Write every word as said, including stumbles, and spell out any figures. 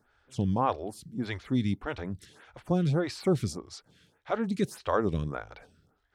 models using three D printing of planetary surfaces. How did you get started on that?